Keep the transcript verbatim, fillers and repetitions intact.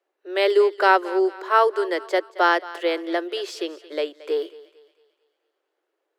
ꯃꯦꯂꯨꯀꯥꯚꯨ ꯐꯥꯎꯗꯨꯅ ꯆꯠꯄ ꯇ꯭ꯔꯦꯟ ꯂꯝꯕꯤꯁꯤꯡ ꯂꯩꯇꯦ꯫